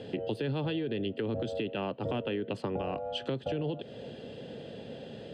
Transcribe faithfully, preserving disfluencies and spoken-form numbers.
個性派俳優で人気を博していた高畑裕太さんが宿泊中のホテル